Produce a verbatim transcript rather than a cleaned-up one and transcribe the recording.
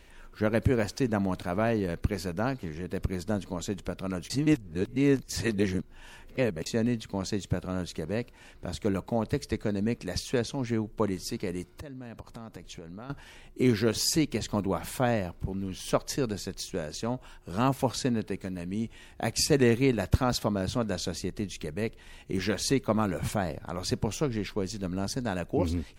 J'aurais pu rester dans mon travail précédent, que j'étais président du Conseil du patronat du Québec, c'est déjà actionné du Conseil du patronat du Québec, parce que le contexte économique, la situation géopolitique, elle est tellement importante actuellement, et je sais qu'est-ce qu'on doit faire pour nous sortir de cette situation, renforcer notre économie, accélérer la transformation de la société du Québec, et je sais comment le faire. Alors, c'est pour ça que j'ai choisi de me lancer dans la course. Mm-hmm.